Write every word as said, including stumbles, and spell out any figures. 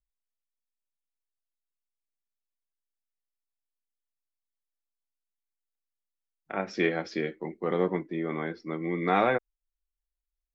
Así es, así es, concuerdo contigo, no es, no es muy- nada